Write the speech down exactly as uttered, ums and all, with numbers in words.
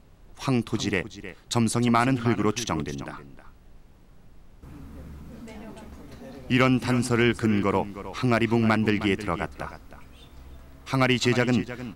황토질에 점성이 많은 흙으로 추정된다. 이런 단서를 근거로 항아리북 만들기에 들어갔다. 항아리 제작은